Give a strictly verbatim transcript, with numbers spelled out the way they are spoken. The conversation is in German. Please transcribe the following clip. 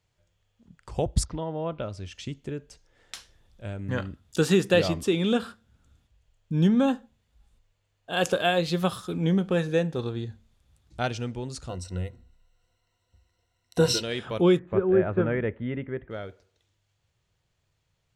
hops genommen worden, also ist gescheitert. Ähm, ja. Das heisst, der ja. ist jetzt eigentlich nicht mehr, also er ist einfach nicht mehr Präsident, oder wie? Er ist nicht mehr Bundeskanzler, nein. Das, also eine neue, Part- oh, jetzt, Partei, oh, jetzt, also eine neue Regierung wird gewählt.